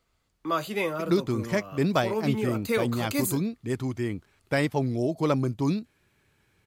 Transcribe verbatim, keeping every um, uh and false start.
Các đối tượng khác đến bày ăn truyền tại nhà của Tuấn để thu tiền. Tại phòng ngủ của Lâm Minh Tuấn,